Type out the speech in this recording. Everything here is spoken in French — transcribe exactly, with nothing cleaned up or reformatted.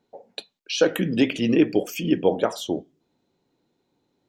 chacune déclinée pour filles et pour garçons.